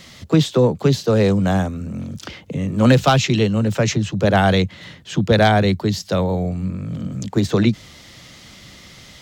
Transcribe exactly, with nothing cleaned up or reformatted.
Questo, questo è una eh, non è facile, non è facile superare superare questo, um, questo lì.